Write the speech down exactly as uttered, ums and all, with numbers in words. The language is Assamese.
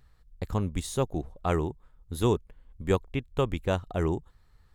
এখন বিশ্বকোষ আৰু য'ত ব্যক্তিত্ব বিকাশ আৰু